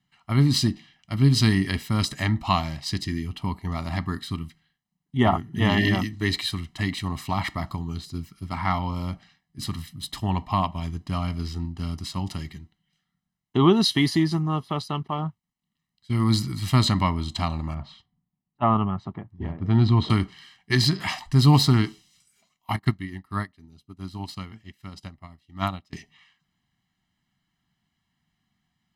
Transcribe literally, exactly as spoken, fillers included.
I believe it's a, I believe it's a, a first empire city that you're talking about. The Hebrew sort of, yeah, you know, yeah, yeah. It basically sort of takes you on a flashback almost of, of how uh, it sort of was torn apart by the divers and uh, the Soul Taken. Who were the species in the first empire? So it was the first empire was a Talon Amass. Talon Amass, okay. Yeah, yeah, but then there's also is there's also I could be incorrect in this, but there's also a first empire of humanity.